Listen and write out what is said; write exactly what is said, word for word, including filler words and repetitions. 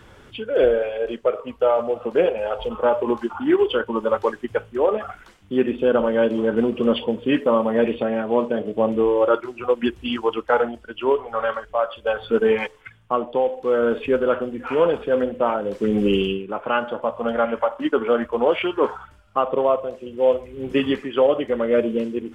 Cile è ripartita molto bene, ha centrato l'obiettivo, cioè quello della qualificazione. Ieri sera magari è venuta una sconfitta, ma magari sai, a volte anche quando raggiunge un obiettivo, giocare ogni tre giorni non è mai facile essere al top eh, sia della condizione sia mentale, quindi la Francia ha fatto una grande partita, bisogna riconoscerlo, ha trovato anche i gol in degli episodi che magari gli ha